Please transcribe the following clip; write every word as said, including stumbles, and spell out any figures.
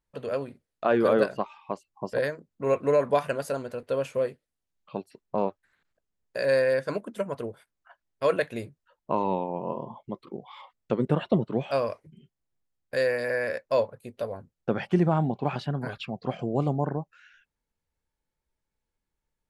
برضه أوي، أيوه، أيوه الغردقة، صح، حصل، حصل. فاهم؟ لولا لولا البحر مثلًا مترتبة شوية. خلص آه. آآ، فممكن تروح مطروح، هاقول لك ليه. آه، مطروح. طب أنت رُحت مطروح؟ آه، آآ، آه أكيد طبعًا. طب احكِ لي بقى عن مطروح عشان أنا ما أ رُحتش مطروح ولا مرّة.